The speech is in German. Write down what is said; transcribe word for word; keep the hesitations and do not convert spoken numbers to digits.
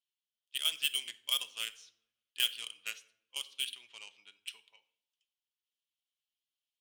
Die Ansiedlung liegt beiderseits der hier in West-Ost-Richtung verlaufenden Zschopau.